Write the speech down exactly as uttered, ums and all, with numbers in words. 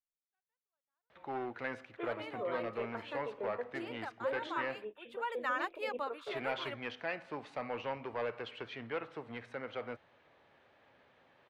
Klęski, która wystąpiła na Dolnym Śląsku aktywnie i skutecznie, czy naszych mieszkańców, samorządów, ale też przedsiębiorców nie chcemy w żaden